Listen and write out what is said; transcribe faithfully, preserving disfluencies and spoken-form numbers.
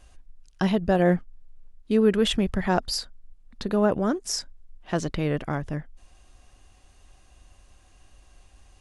I had better. You would wish me, perhaps, to go at once? Hesitated Arthur.